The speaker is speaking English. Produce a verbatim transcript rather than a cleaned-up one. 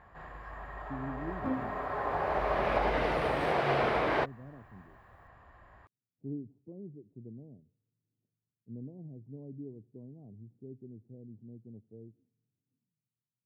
that I can do. So he explains it to the man. And the man has no idea what's going on. He's shaking his head, he's making a face.